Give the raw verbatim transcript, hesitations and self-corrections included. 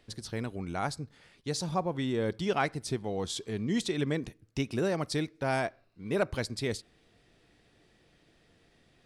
danske træner Rune Larsen, ja, så hopper vi øh, direkte til vores øh, nyeste element. Det glæder jeg mig til, der netop præsenteres